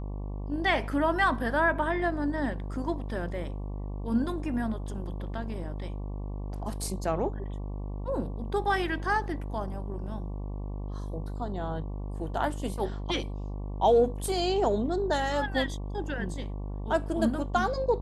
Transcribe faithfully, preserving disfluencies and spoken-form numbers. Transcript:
근데 그러면 배달 알바 하려면은 그거부터 해야 돼. 원동기 면허증부터 따게 해야 돼. 아, 진짜로? 알지? 응, 오토바이를 타야 될 거 아니야, 그러면. 아, 어떡하냐. 그거 딸 수 있... 혹시 없지? 아, 없지. 없는데. 그러면 그거... 시켜줘야지. 어, 아, 근데 그거 원동기 따는 거